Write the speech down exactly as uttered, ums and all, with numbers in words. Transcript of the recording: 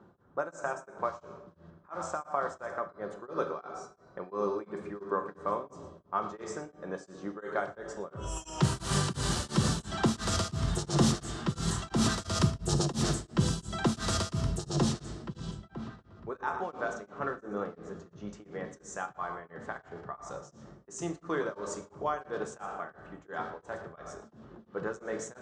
Let us ask the question, how does Sapphire stack up against Gorilla Glass? And will it lead to fewer broken phones? I'm Jason, and this is U-Break iFix Learn. With Apple investing hundreds of millions into G T Advance's Sapphire manufacturing process, it seems clear that we'll see quite a bit of Sapphire in future Apple tech devices. But does it make sense